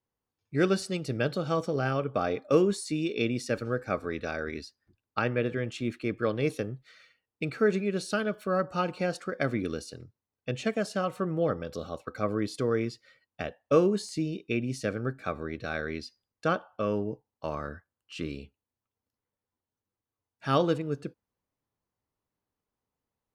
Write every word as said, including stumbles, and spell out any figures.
You're listening to Mental Health Aloud by O C eighty-seven Recovery Diaries. I'm Editor-in-Chief Gabriel Nathan, encouraging you to sign up for our podcast wherever you listen, and check us out for more mental health recovery stories at O C eighty-seven recovery diaries dot org. How living with depression